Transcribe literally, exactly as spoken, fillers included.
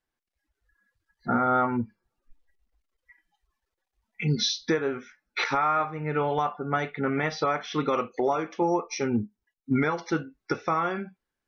Um, instead of carving it all up and making a mess, I actually got a blowtorch and melted the foam